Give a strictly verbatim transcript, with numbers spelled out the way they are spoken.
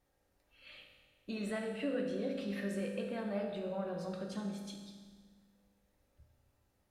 Ils avaient pu redire qu'ils faisaient éternel durant leurs entretiens mystiques.